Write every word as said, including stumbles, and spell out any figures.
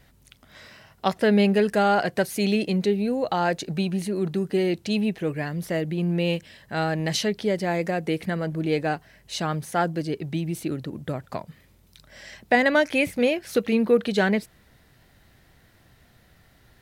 अख्तर मेंगल का तफसीली इंटरव्यू आज बीबीसी उर्दू के टीवी प्रोग्राम सरबीन में नशर किया जाएगा। देखना मत भूलिएगा शाम सात बजे B B C Urdu dot com. Panama case में सुप्रीम कोर्ट की जानिब